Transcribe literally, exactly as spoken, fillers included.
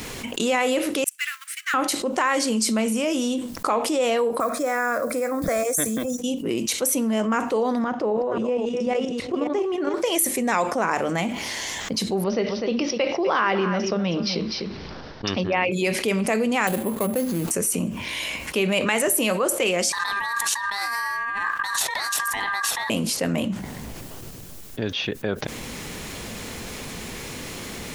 E aí eu fiquei esperando o final, tipo, tá, gente, mas e aí? Qual que é? Qual que é a, o que, que acontece? E aí, e, tipo assim, matou, não matou? E aí, e aí tipo, não termina, não tem esse final, claro, né? Tipo, você, você tem que especular ali na sua mente. Uhum. E aí eu fiquei muito agoniada por conta disso, assim. Fiquei meio... Mas assim, eu gostei, achei também. Eu, te, eu tenho